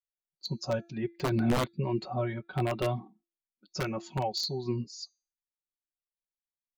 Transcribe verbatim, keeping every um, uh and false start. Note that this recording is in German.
Zurzeit lebt er in Hamilton, Ontario, Kanada, mit seiner Frau Susan.